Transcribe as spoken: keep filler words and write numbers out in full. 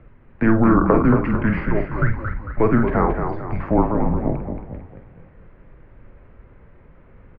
There were other traditional other towns before Cornwall.